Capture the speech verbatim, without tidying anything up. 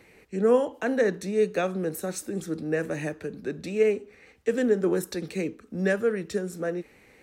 You know, under a D A government, such things would never happen. The D A, even in the Western Cape, never returns money.